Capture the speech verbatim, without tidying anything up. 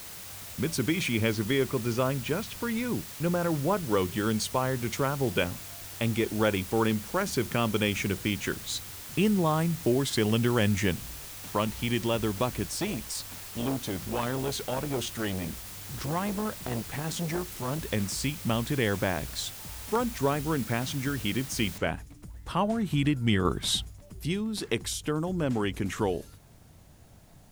Mitsubishi has a vehicle designed just for you, no matter what road you're inspired to travel down. And get ready for an impressive combination of features. Inline four-cylinder engine, front heated leather bucket seats, Bluetooth wireless audio streaming, driver and passenger front and seat-mounted airbags, front driver and passenger heated seat back, power heated mirrors, Fuse external memory control,